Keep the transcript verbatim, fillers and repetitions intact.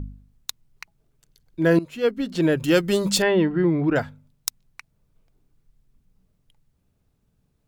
Nantwie bi gyina dua bi nkyɛn renwura.